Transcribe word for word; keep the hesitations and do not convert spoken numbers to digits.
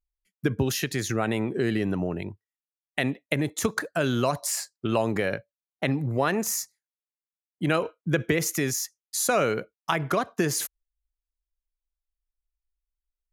the bullshit is running early in the morning. And and it took a lot longer. And once, you know, the best is, so I got this